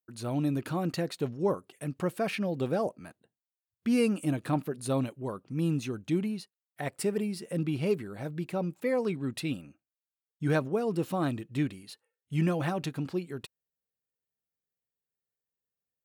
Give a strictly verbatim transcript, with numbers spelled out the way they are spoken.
zone in the context of work and professional development. Being in a comfort zone at work means your duties, activities, and behavior have become fairly routine. You have well-defined duties. You know how to complete your